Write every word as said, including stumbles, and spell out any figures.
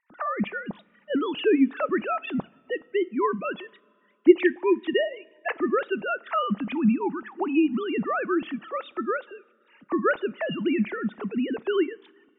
Car insurance, and we'll show you coverage options that fit your budget. Get your quote today at Progressive dot com to join the over twenty-eight million drivers who trust Progressive. Progressive Casualty Insurance Company and affiliates.